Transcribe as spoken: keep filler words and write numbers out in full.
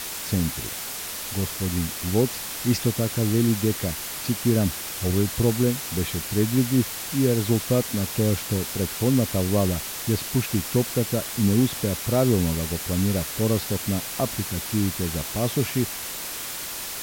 centri. Gospodin Voc isto така вели дека, цитирам, овој проблем беше предвидлив и е резултат на тоа што претходната влада ја спушти топката и не успеа правилно да го планира порастот на апликациите за пасоши